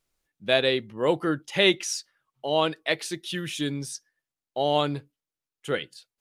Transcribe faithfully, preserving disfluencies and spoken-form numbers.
that a broker takes on executions on trades.